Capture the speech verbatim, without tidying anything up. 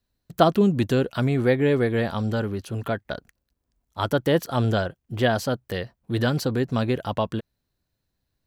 तातूंत भितर आमी वेगळे वेगळे आमदार वेंचून काडटात. आतां तेच आमदार, जे आसात ते, विधानसभेंत मागीर आपआपले